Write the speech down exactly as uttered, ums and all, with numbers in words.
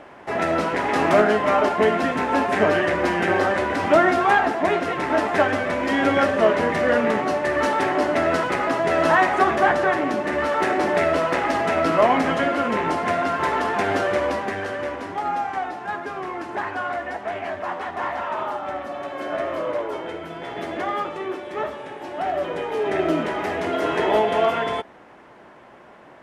Learning adaptations and studying the universe. Learning adaptations and studying the universe subject. And subtraction. Long division.